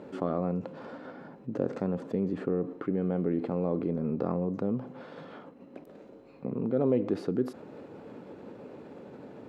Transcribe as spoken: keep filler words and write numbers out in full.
file and that kind of things. If you're a premium member, you can log in and download them. I'm gonna make this a bit